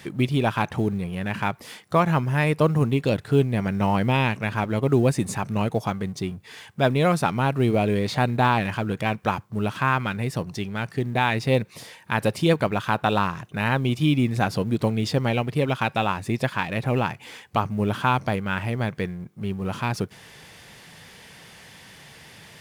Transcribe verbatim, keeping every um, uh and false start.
วิธีราคาทุนอย่างเงี้ยนะครับก็ทำให้ต้นทุนที่เกิดขึ้นเนี่ยมันน้อยมากนะครับแล้วก็ดูว่าสินทรัพย์น้อยกว่าความเป็นจริงแบบนี้เราสามารถ revaluation ได้นะครับหรือการปรับมูลค่ามันให้สมจริงมากขึ้นได้เช่นอาจจะเทียบกับราคาตลาดนะมีที่ดินสะสมอยู่ตรงนี้ใช่ไหมลองไปเทียบราคาตลาดซิจะขายได้เท่าไหร่ปรับมูลค่าไปมาให้มันเป็นมีมูลค่าสุด